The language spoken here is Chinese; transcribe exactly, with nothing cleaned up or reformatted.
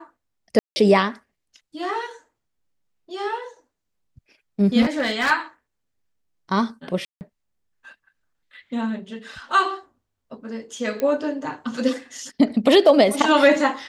是鸭。鸭鸭，嗯哼，盐水鸭啊，不是，鸭很知哦哦不对，铁锅炖蛋啊不对，不是东北菜，不是东北菜，